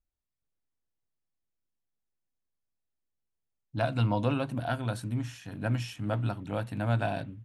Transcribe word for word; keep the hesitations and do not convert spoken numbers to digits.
لا، ده الموضوع دلوقتي بقى اغلى، اصل دي مش ده مش مبلغ دلوقتي، انما ده